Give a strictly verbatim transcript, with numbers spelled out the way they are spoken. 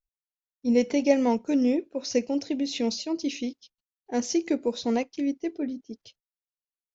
Il est également connu pour ses contributions scientifiques ainsi que pour son activité politique.